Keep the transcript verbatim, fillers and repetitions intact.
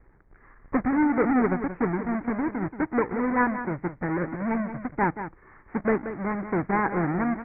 Cục Thú y Bộ Nông nghiệp và Phát triển Nông thôn cho biết là tốc độ lây lan của dịch tả lợn nhanh và phức tạp. Dịch bệnh đang xảy ra ở năm